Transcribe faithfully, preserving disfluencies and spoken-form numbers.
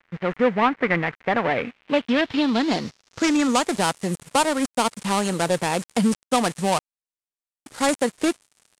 details you'll want for your next getaway, like European linen, premium luggage options, buttery soft Italian leather bags, and so much more. Price at fifty